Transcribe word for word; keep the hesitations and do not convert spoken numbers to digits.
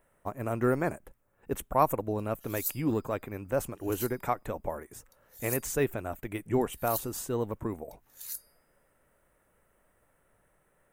in under a minute. It's profitable enough to make you look like an investment wizard at cocktail parties, and it's safe enough to get your spouse's seal of approval.